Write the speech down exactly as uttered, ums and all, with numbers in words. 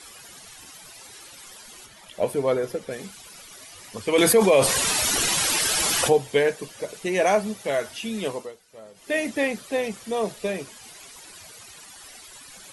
Alceu Valença tem. Alceu Valença eu gosto. Roberto Carlos. Tem Erasmo Carlos. Tinha Roberto Carlos. Tem, tem, tem. Não, tem.